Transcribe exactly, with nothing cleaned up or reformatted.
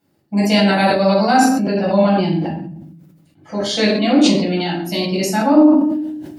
где накладывала глаз до того момента. Фуршет не очень-то меня заинтересовал,